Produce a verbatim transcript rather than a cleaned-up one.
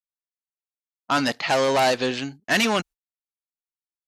on the television. Anyone